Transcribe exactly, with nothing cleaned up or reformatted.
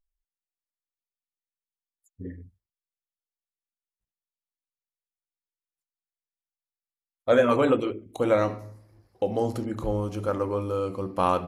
Sì. Vabbè, ma quello, do- quello era o molto più comodo giocarlo col, col pad.